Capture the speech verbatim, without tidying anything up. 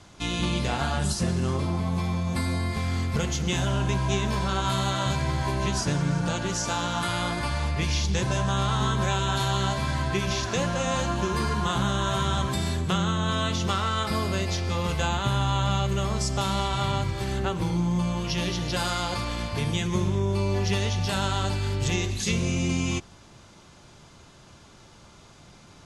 Jídáš se mnou, proč měl bych jim lhát, že jsem tady sám, když tebe mám rád, když tebe tu mám. Máš má ovečko dávno spát a můžeš hřát, ty mě můžeš hřát, vždyť přijít.